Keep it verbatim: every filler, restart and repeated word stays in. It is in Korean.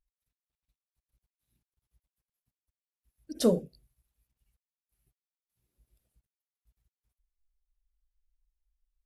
그쵸?